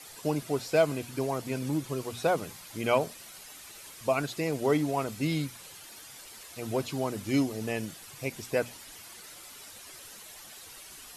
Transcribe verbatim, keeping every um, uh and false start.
twenty-four seven if you don't want to be in the mood twenty-four seven, you know? But understand where you want to be and what you want to do, and then take the steps